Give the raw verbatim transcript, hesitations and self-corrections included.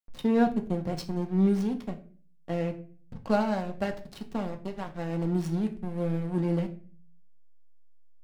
toujours été une passionnée de musique. Euh, pourquoi euh, pas tout de suite orientée vers euh, la musique ou, euh, ou les lettres?